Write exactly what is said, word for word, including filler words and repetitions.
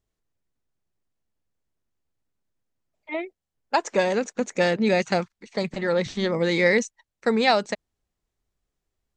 Okay. That's good. That's that's good. You guys have strengthened your relationship over the years. For me, I would say